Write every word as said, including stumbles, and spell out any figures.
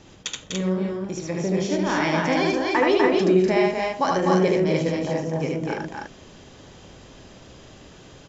you know, it's recognition lah. And I mean, I mean to be fair, what doesn't get mentioned doesn't get done.